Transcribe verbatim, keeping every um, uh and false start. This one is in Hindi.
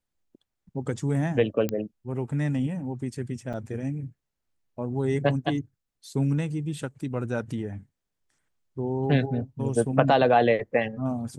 वो कछुए हैं, बिल्कुल बिल्कुल। वो रुकने नहीं है, वो पीछे पीछे आते रहेंगे। और वो एक उनकी सूंघने की भी शक्ति बढ़ जाती है। तो हम्म वो हम्म तो हम्म, सूंघ, पता लगा लेते हैं। हाँ